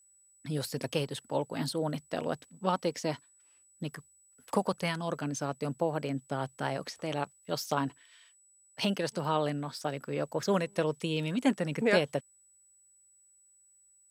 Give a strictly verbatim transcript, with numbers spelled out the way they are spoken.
just sitä kehityspolkujen suunnittelua. Että vaatiiko se niin kuin koko teidän organisaation pohdintaa tai onko se teillä jossain henkilöstöhallinnossa niin kuin joku suunnittelutiimi? Miten te niin kuin teette?